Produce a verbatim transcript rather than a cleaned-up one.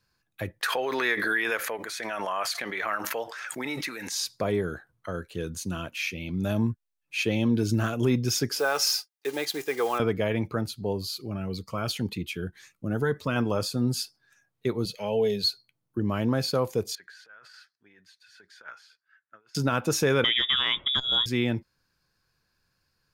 I totally agree that focusing on loss can be harmful. We need to inspire our kids, not shame them. Shame does not lead to success. It makes me think of one of the guiding principles when I was a classroom teacher. Whenever I planned lessons, it was always remind myself that success leads to success. Now, this is not to say that it's easy and